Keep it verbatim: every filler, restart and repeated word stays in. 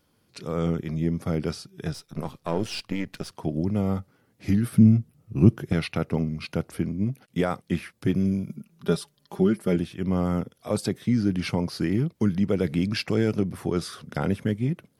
äh, in jedem Fall, dass es noch aussteht, dass Corona-Hilfen, Rückerstattungen stattfinden. Ja, ich bin das Kult, weil ich immer aus der Krise die Chance sehe und lieber dagegen steuere, bevor es gar nicht mehr geht.